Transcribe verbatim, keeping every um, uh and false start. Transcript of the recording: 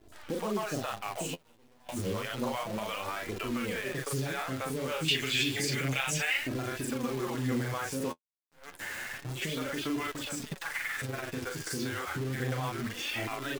No, Janková Pavel Hajk doplňuje jako středánka to velký, protože všichni musí být do práce. A teď se budou budou minimálně sto. Když to tak šlo bude počasí, tak znáte to si skřižu, kdyby to mám dobrý. A teď